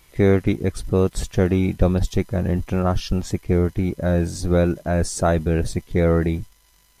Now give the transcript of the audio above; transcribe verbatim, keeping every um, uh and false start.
Security experts study domestic and international security as well as cyber security.